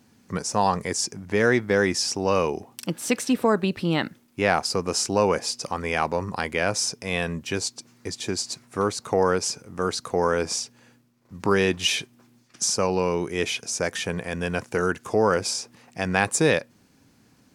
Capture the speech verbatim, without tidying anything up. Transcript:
song, it's very, very slow. It's sixty-four B P M. Yeah, so the slowest on the album, I guess. And just it's just verse, chorus, verse, chorus, bridge, solo-ish section, and then a third chorus, and that's it.